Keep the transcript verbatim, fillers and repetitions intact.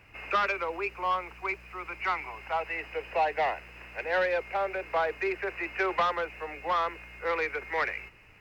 Started a week-long sweep through the jungle southeast of Saigon, an area pounded by B fifty-two bombers from Guam early this morning.